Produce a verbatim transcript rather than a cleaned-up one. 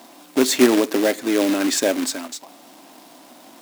Let's hear what the wreck of the old ninety-seven sounds like.